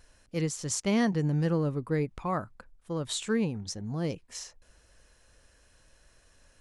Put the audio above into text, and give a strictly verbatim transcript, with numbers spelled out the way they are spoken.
It is to stand in the middle of a great park, full of streams and lakes.